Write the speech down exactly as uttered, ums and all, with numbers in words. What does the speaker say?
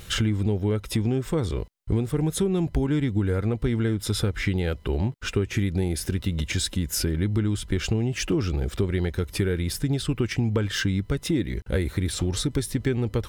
шли в новую активную фазу. В информационном поле регулярно появляются сообщения о том, что очередные стратегические цели были успешно уничтожены, в то время как террористы несут очень большие потери, а их ресурсы постепенно подходят